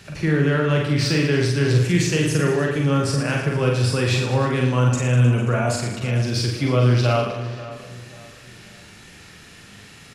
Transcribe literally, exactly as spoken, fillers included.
Here, there, like you say, there's there's a few states that are working on some active legislation: Oregon, Montana, Nebraska, Kansas, a few others out.